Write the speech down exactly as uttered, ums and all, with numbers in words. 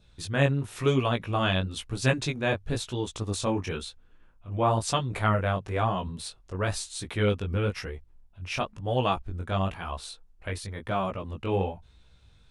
His men flew like lions, presenting their pistols to the soldiers, and while some carried out the arms, the rest secured the military and shut them all up in the guardhouse, placing a guard on the door.